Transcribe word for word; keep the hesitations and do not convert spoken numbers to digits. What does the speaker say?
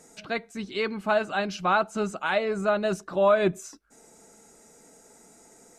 streckt sich ebenfalls ein schwarzes eisernes Kreuz.